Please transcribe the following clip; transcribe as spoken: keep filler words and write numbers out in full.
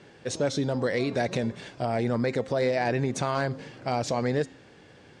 especially number eight that can, uh, you know, make a play at any time. Uh, so, I mean, it's